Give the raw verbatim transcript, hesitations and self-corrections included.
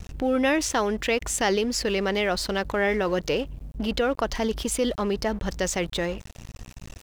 পূৰ্ণাৰ soundtrack Salim ছুলেমানে ৰচনা কৰাৰ লগতে গীতৰ কথা লিখিছিল অমিতাভ ভট্টাচাৰ্যই।